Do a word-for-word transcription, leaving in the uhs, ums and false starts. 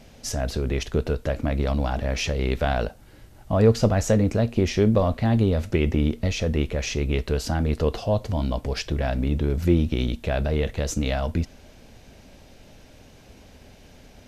szerződést kötöttek meg január elsejével. A jogszabály szerint legkésőbb a ká gé ef bé díj esedékességétől számított hatvan napos türelmi idő végéig kell beérkeznie a